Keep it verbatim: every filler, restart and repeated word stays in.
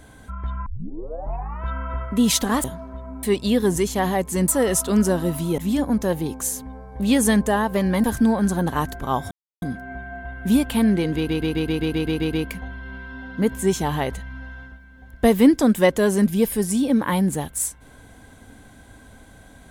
Die Straße. Für ihre Sicherheit sind sie ist unser Revier. Wir unterwegs. Wir sind da, wenn Menschen einfach nur unseren Rat brauchen. Wir kennen den Weg. Mit Sicherheit. Bei Wind und Wetter sind wir für sie im Einsatz.